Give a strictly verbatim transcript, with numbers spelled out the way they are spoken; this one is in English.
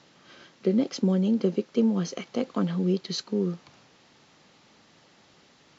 The next morning the victim was attacked on her way to school.